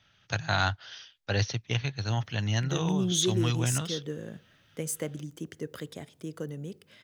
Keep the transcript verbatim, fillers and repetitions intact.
para para este viaje que estamos De planeando minimiser son les muy risques buenos. de d'instabilité puis de précarité économique.